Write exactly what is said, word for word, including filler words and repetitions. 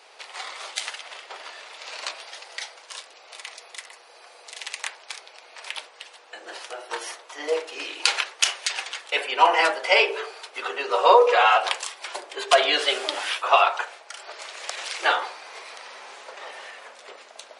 And this stuff is sticky. If you don't have the tape, you can do the whole job just by using caulk. Now,